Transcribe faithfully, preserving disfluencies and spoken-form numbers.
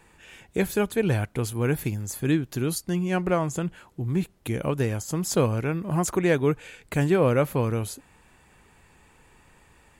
Efter att vi lärt oss vad det finns för utrustning i ambulansen och mycket av det som Sören och hans kollegor kan göra för oss,